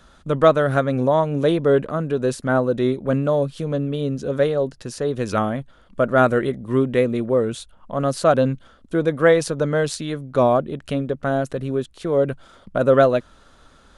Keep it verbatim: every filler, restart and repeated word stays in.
the brother having long labored under this malady, when no human means availed to save his eye, but rather it grew daily worse, on a sudden, through the grace of the mercy of God, it came to pass that he was cured by the relic